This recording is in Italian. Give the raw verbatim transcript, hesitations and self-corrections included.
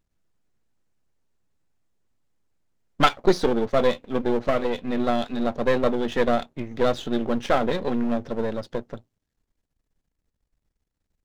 Ma questo lo devo fare, lo devo fare nella, nella padella dove c'era il grasso del guanciale o in un'altra padella? Aspetta.